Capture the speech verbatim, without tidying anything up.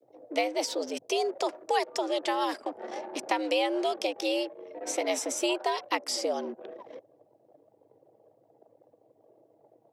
desde sus distintos puestos de trabajo, están viendo que aquí se necesita acción.